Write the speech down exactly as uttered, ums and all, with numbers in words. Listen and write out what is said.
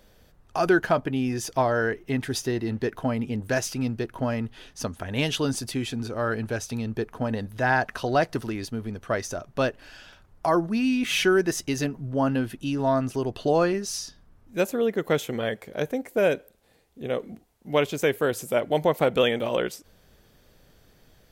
Other companies are interested in Bitcoin, investing in Bitcoin. Some financial institutions are investing in Bitcoin, and that collectively is moving the price up. But are we sure this isn't one of Elon's little ploys? That's a really good question, Mike. I think that, you know, what I should say first is that one point five billion dollars